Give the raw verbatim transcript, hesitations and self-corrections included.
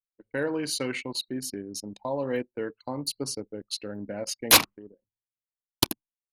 They're fairly social species and tolerate their conspecifics during basking and feeding.